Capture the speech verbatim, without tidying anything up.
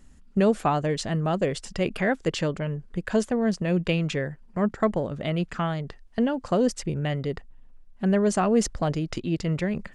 no fathers and mothers to take care of the children, because there was no danger, nor trouble of any kind, and no clothes to be mended, and there was always plenty to eat and drink.